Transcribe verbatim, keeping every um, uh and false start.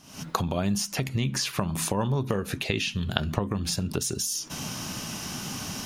Combines techniques from formal verification and program synthesis.